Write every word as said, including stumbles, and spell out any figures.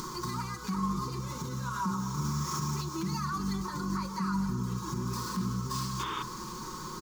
等下还要电视线，知道啊？你比那个凹陷程度太大了。